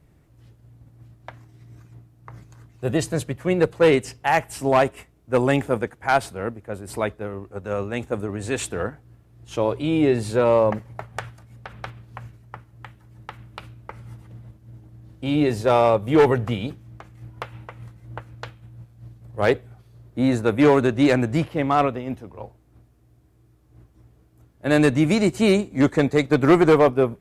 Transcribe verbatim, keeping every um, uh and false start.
The distance between the plates acts like the length of the capacitor because it's like the, the length of the resistor. So E is um, E is uh, V over D, right? E is the V over the D, and the D came out of the integral. And then the d v dt, you can take the derivative of the